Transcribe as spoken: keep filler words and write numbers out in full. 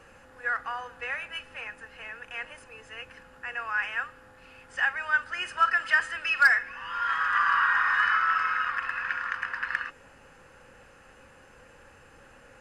We are all very big fans of him and his music. I know I am. So everyone, please welcome Justin Bieber.